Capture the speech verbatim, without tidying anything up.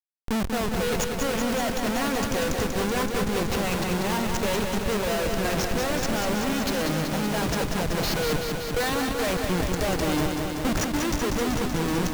Incorporates direct analysis of the rapidly changing landscape of the world's most fertile region, and data publishes groundbreaking studies, exclusive interviews,